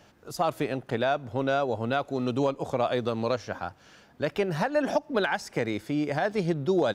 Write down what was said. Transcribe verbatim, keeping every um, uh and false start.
صار في انقلاب هنا وهناك، وأن دول أخرى أيضا مرشحة، لكن هل الحكم العسكري في هذه الدول